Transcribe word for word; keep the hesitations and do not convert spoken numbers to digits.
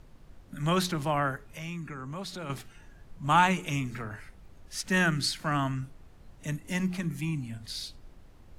Most of our anger, most of my anger stems from an inconvenience